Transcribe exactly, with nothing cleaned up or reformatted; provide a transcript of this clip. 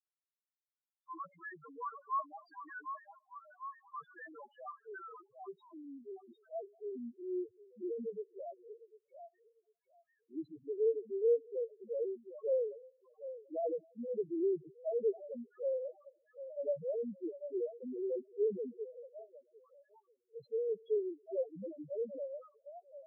So let's read the word of God once again. First Samuel chapter fourteen, and to the end of the chapter. This is the word of the Lord for today. Now the Spirit of the Lord departed from Saul, and a hand to fear, and they were driven. The Pharisees said,